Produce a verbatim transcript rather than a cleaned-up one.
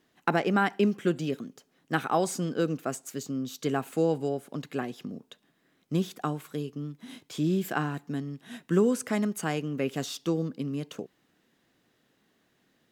aber immer implodierend, nach außen irgendwas zwischen stiller Vorwurf und Gleichmut. Nicht aufregen, tief atmen, bloß keinem zeigen, welcher Sturm in mir tobt.